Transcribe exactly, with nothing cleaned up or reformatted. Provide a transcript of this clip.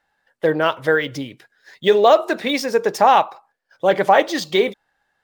they're not very deep. You love the pieces at the top. Like if I just gave